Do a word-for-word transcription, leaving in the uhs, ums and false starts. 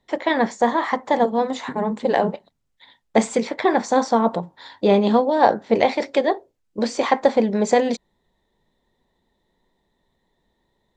الفكرة نفسها حتى لو هو مش حرام في الأول، بس الفكرة نفسها صعبة. يعني هو في الآخر كده، بصي حتى في المثال اللي